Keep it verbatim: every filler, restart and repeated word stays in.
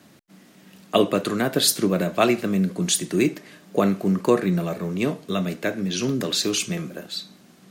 El Patronat es trobarà vàlidament constituït quan concorrin a la reunió la meitat més un dels seus membres.